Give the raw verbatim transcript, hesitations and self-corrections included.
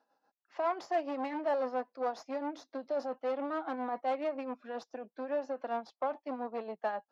Fa un seguiment de les actuacions dutes a terme en matèria d'infraestructures de transport i mobilitat.